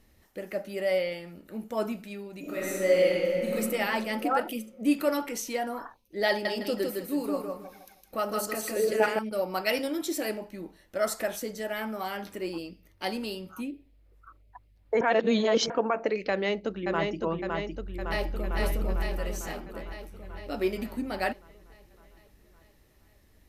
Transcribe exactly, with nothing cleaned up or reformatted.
per capire un po' di più di queste, di queste alghe, anche perché dicono che siano l'alimento del futuro. Quando scarseggeranno, magari noi non ci saremo più, però scarseggeranno altri alimenti. E riesce a combattere il cambiamento climatico. climatico, climatico, ecco, questo è molto interessante. Va bene, di cui magari